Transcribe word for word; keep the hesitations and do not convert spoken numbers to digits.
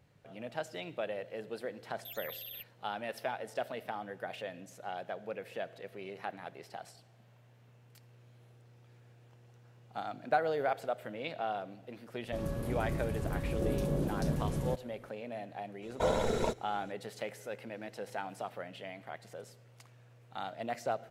unit testing, but it, it was written test first. Um, and it's, found, it's definitely found regressions uh, that would have shipped if we hadn't had these tests. Um, and that really wraps it up for me. Um, in conclusion, U I code is actually not impossible to make clean and, and reusable. Um, it just takes a commitment to sound software engineering practices. Uh, and next up,